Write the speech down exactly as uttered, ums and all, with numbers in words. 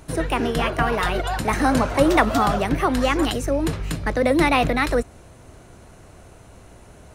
Xuất camera coi lại là hơn một tiếng đồng hồ vẫn không dám nhảy xuống. Mà tôi đứng ở đây tôi nói tôi